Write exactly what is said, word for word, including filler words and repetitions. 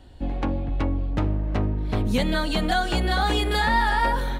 You know, you know, you know, you know.